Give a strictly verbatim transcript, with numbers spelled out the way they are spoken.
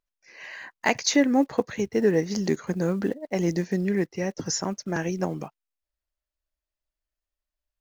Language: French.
Actuellement propriété de la ville de Grenoble, elle est devenue le théâtre Sainte-Marie d'en Bas.